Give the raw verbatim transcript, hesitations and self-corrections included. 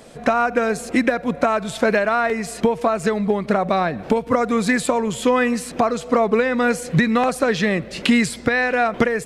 Deputadas e deputados federais por fazer um bom trabalho, por produzir soluções para os problemas de nossa gente que espera, precisa